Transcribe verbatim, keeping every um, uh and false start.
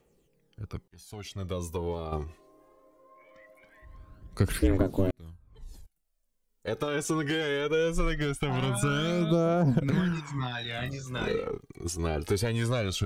Это песочный даст два. Как фильм какой-то. Это СНГ, это СНГ сто процентов. Ну, они знали, они знали. Знали, то есть они знали, что